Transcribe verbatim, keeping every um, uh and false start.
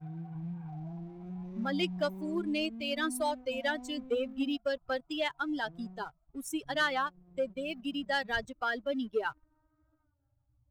मलिक कफूर ने तेरां सौ तेरां च देवगिरी पर परतियै हमला कीता, उस्सी हराया ते देवगिरी दा राज्यपाल बनी गेआ।